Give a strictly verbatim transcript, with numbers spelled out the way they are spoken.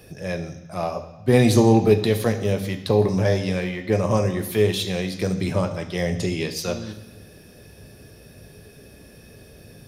And uh, Benny's a little bit different. You know, if you told him, hey, you know, you're going to hunt or your fish, you know, he's going to be hunting, I guarantee you. So